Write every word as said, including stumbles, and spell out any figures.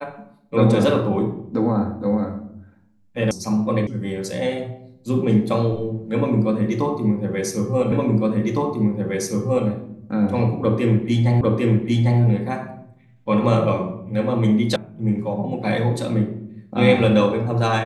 nhưng mà Đúng trời rất rồi, là tối. đúng rồi, đúng rồi. Nên là sắm con này bởi vì nó sẽ giúp mình trong, nếu mà mình có thể đi tốt thì mình phải về sớm hơn, nếu mà mình có thể đi tốt thì mình phải về sớm hơn này, trong một À, khúc đầu tiên mình đi nhanh, đầu tiên mình đi nhanh hơn người khác. Còn nếu mà ở nếu mà mình đi chậm thì mình có một cái hỗ trợ mình. Như em lần à, đầu em tham gia